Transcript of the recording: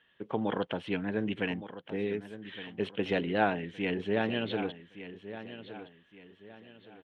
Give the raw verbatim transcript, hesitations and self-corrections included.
como rotaciones en diferentes especialidades y ese año no se los